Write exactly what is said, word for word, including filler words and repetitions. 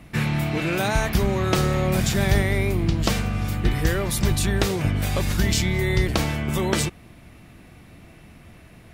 Would like a world of change. It helps me to appreciate those